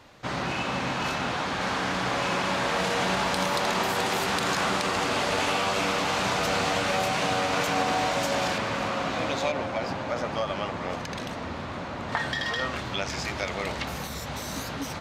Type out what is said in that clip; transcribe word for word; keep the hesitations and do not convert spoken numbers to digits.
Uno solo, pasa, pasa toda la mano, pero... Pero necesita el huevo.